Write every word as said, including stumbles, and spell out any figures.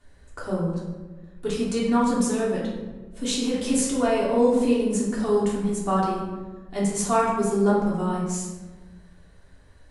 Cold, but he did not observe it, for she had kissed away all feelings of cold from his body, and his heart was a lump of ice.